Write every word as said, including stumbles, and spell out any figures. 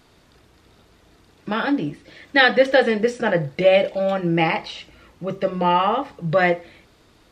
My undies. Now this doesn't, this is not a dead on match with the mauve, but